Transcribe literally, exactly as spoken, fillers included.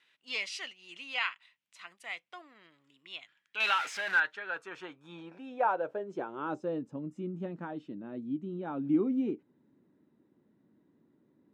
也是以利亚藏在洞里面。对了，所以呢，这个就是以利亚的分享啊，所以从今天开始呢，一定要留意